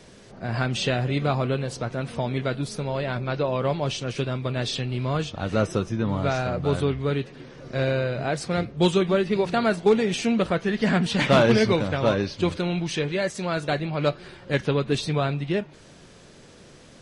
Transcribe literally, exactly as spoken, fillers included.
همشهری و حالا نسبتاً فامیل و دوست ما آقای احمد آرام آشنا شدم با نشر نیماژ از اساتید ما و بزرگوارید. عرض کنم بزرگوارید که گفتم از قول ایشون به خاطری که همشهریونه گفتم، جفتمون بوشهری هستیم و از قدیم حالا ارتباط داشتیم با هم دیگه.